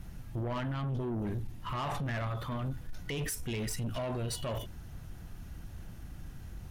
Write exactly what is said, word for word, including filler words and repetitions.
Warrnambool Half Marathon takes place in August of